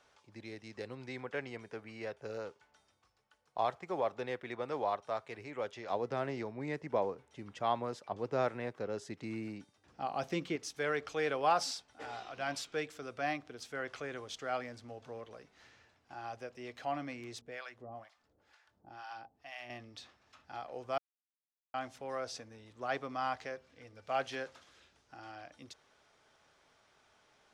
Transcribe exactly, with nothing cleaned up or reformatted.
ඉදිරියේදී දැනුම් දීමට නියමිත වී ඇත. ආර්ථික වර්ධනය පිළිබඳ වාර්තා කෙරෙහි රජයේ අවධානය යොමු වී ඇති බව ජිම් චාමර්ස් අවධාරණය කර සිටී. Uh, I think it's very clear to us, uh, I don't speak for the bank, but it's very clear to Australians more broadly, uh, that the economy is barely growing. Uh, and uh, although going for us in the labour market, in the budget, uh, in